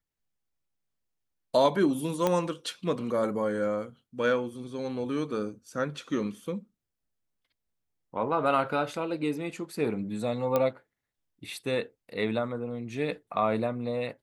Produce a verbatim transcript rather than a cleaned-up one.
Abi uzun zamandır çıkmadım galiba ya. Bayağı uzun zaman oluyor da. Sen çıkıyor musun? Valla ben arkadaşlarla gezmeyi çok severim. Düzenli olarak işte evlenmeden önce ailemle